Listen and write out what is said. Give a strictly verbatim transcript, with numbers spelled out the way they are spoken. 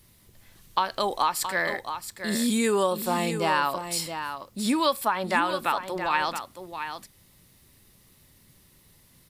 Uh, oh, Oscar, uh, oh, Oscar, you will find, you out. Will find out. You will find you out will about, find the out wild. about the wild